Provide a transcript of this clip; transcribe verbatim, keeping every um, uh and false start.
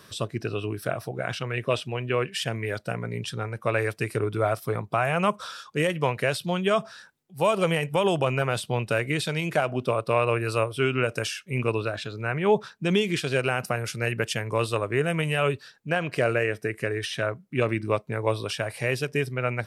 szakít ez az új felfogás, amelyik azt mondja, hogy semmi értelme nincsen ennek a leértékelődő árfolyam pályának. A jegybank ezt mondja, Varga Mihály valóban nem ezt mondta egészen, inkább utalta arra, hogy ez az őrületes ingadozás ez nem jó, de mégis azért látványosan egybecseng azzal a véleménnyel, hogy nem kell leértékeléssel javítgatni a gazdaság helyzetét, mert ennek